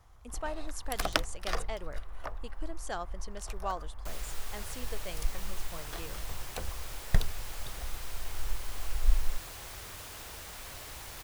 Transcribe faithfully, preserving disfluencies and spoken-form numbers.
In spite of his prejudice against Edward, he could put himself into Mister Walder's place and see the thing from his point of view.